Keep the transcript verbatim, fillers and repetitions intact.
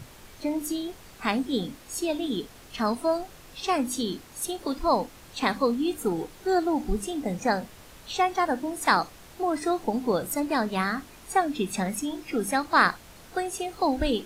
征激、痰饮、泄痢、潮风、疝气、心腹痛、产后瘀阻、恶露不尽等症。山楂的功效：没收红果酸掉牙，降脂强心，助消化，温馨厚味，